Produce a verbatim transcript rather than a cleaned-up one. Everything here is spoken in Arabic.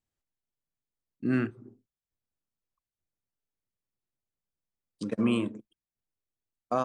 إمم. جميل. آه.